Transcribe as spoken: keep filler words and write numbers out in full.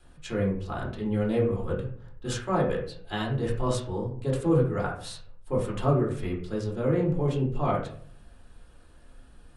plant in your neighborhood, describe it, and, if possible, get photographs, for photography plays a very important part